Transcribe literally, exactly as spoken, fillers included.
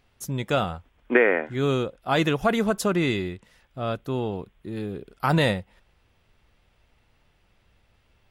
않습니까? 네. 그 아이들 화리화철이 아, 또 그, 안에